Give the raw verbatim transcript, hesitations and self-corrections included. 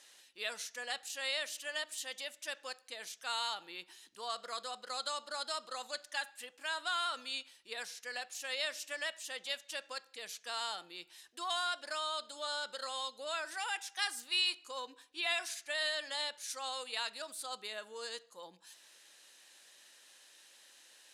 Jeszcze lepsze, jeszcze lepsze dziewczę pod kieszkami. Dobro, dobro, dobro, dobro, wódka z przyprawami. Jeszcze lepsze, jeszcze lepsze dziewczę pod kieszkami. Dobro, dobro, gorzoczka z wiką. Jeszcze lepszą, jak ją sobie łyką.